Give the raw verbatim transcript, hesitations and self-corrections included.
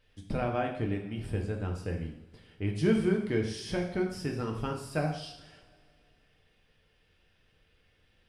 du travail que l'ennemi faisait dans sa vie. Et Dieu veut que chacun de ses enfants sache